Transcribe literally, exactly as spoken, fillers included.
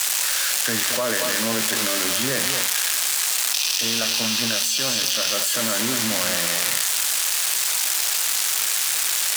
per il quale le nuove tecnologie e la combinazione tra razionalismo e